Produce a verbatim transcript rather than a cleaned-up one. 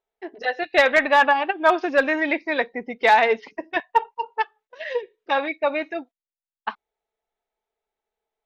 जैसे फेवरेट गाना है ना, मैं उसे जल्दी से लिखने लगती थी क्या है इसका। कभी कभी तो